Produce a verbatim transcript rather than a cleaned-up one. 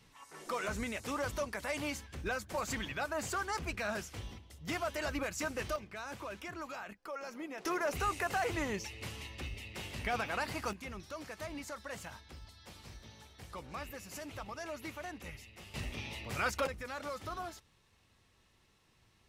Con las miniaturas Tonka Tinys, las posibilidades son épicas. Llévate la diversión de Tonka a cualquier lugar con las miniaturas Tonka Tinys. Cada garaje contiene un Tonka Tiny sorpresa, con más de sesenta modelos diferentes. ¿Podrás coleccionarlos todos?